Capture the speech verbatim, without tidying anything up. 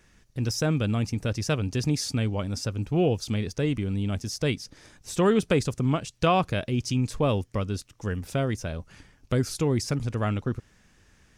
In December nineteen thirty-seven, Disney's Snow White and the Seven Dwarfs made its debut in the United States. The story was based off the much darker eighteen twelve Brothers Grimm fairy tale. Both stories centred around a group of